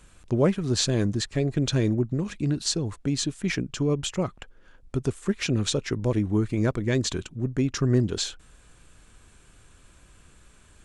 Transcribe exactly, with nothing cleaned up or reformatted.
The weight of the sand this can contain would not in itself be sufficient to obstruct, but the friction of such a body working up against it would be tremendous.